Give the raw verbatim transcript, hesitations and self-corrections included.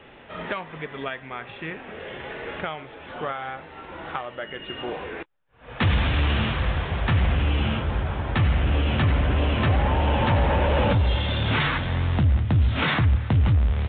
Don't forget to like my shit, comment, subscribe, holler back at your boy.